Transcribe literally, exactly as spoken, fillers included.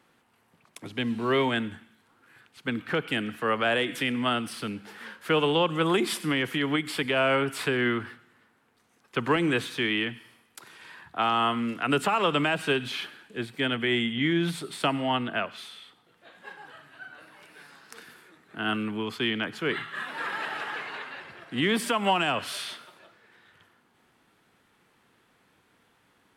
It's been brewing. It's been cooking for about eighteen months, and I feel the Lord released me a few weeks ago to, to bring this to you. Um, and the title of the message is going to be Use Someone Else. And we'll see you next week. Use someone else.